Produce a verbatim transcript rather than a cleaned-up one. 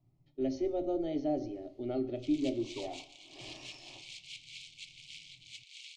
La seva dona és Àsia, una altra filla d'Oceà.